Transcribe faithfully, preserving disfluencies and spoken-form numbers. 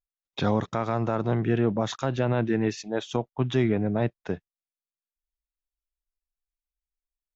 Жабыркагандардын бири башка жана денесине сокку жегенин айтты.